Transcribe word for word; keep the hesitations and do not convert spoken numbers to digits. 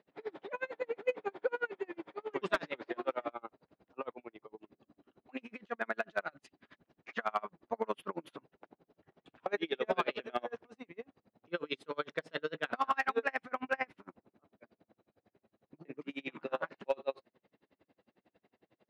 Scusatemi, allora, allora comunico, comunico. Comunichi che ci abbiamo il lanciarazzi. C'ha poco lo stronzo. Avete io dopo che no. esplosivi? Io ho visto il castello di carta. No, era un bluff, era un bluff. Sentito,